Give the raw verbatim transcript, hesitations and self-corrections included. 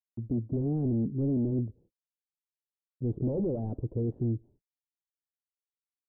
began and really made this mobile application